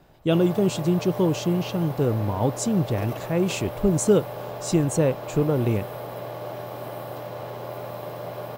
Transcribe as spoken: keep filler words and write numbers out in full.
养了一段时间之后，身上的毛竟然开始褪色，现在除了脸